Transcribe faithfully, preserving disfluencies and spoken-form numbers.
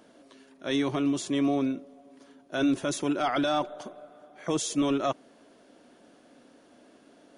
أيها المسلمون، أنفس الأعلاق حسن الأخلاق.